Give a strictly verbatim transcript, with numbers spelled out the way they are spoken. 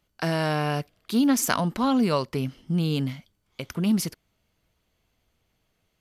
Ää, Kiinassa on paljolti niin, että kun ihmiset